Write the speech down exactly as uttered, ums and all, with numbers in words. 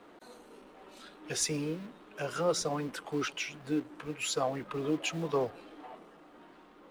Assim, a relação entre custos de produção e produtos mudou.